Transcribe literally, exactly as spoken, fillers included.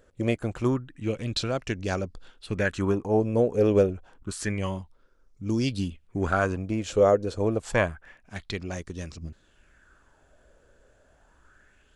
You may conclude your interrupted gallop so that you will owe no ill will to Signor Luigi, who has indeed throughout this whole affair acted like a gentleman.